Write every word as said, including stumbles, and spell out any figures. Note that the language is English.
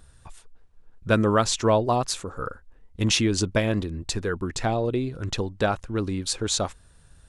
Then the rest draw lots for her, and she is abandoned to their brutality until death relieves her suffering.